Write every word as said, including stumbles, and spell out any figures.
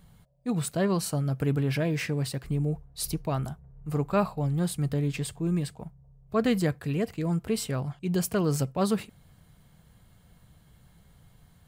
и уставился на приближающегося к нему Степана. В руках он нес металлическую миску. Подойдя к клетке, он присел и достал из-за пазухи